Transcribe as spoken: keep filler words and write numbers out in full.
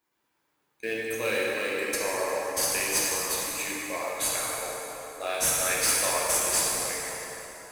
Did Clay play guitar on State's first jukebox album, Last Night's Thought this morning?